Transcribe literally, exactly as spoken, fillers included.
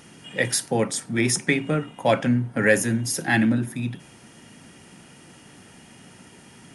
Exports waste paper, cotton, resins, animal feed.